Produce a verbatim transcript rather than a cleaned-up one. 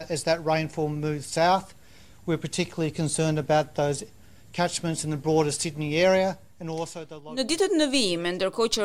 as that rainfall moves south. We're particularly concerned about those catchments in the broader Sydney area and also the local... Në ditët në vijim, ndërkohë që